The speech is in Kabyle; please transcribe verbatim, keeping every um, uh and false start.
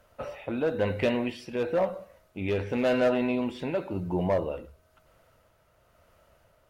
Teḥla-d amkan wis tlata gar tmanaɣin yumsen akk deg umaḍal.